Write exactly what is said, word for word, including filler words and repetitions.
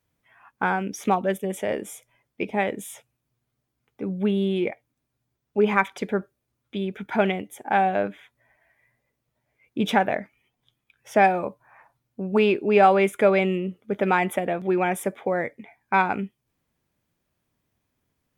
um, small businesses, because we we have to pro- be proponents of each other. So we we always go in with the mindset of we want to support um,